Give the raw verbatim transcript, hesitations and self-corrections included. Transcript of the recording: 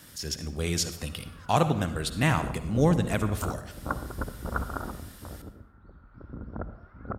and ways of thinking. Audible members now get more than ever before.